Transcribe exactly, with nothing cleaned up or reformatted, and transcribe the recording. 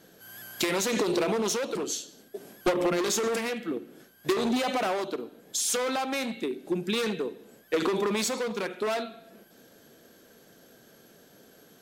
¿Qué nos encontramos nosotros? Por ponerle solo un ejemplo, de un día para otro, solamente cumpliendo el compromiso contractual